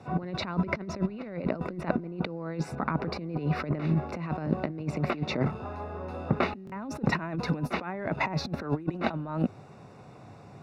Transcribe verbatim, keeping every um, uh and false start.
When a child becomes a reader, it opens up many doors for opportunity for them to have an amazing future. Now's the time to inspire a passion for reading among